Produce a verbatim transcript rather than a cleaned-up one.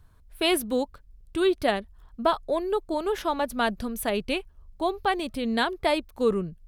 Facebook, Twitter বা অন্য কোনও সমাজমাধ্যম সাইটে কোম্পানিটির নাম টাইপ করুন।